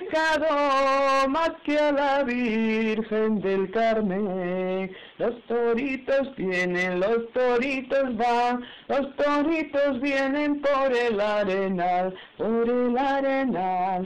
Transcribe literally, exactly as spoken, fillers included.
pecado más que a la Virgen del Carmen. Los toritos vienen, los toritos van, los toritos vienen por el arenal, por el arenal.